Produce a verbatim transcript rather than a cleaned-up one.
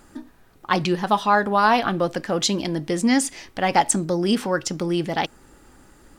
I do have a hard why on both the coaching and the business, but I got some belief work to believe that I